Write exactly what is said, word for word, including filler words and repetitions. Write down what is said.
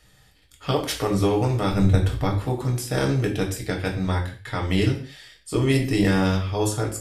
Hauptsponsoren waren der Tobacco-Konzern mit der Zigarettenmarke Camel sowie der Haushaltskonzern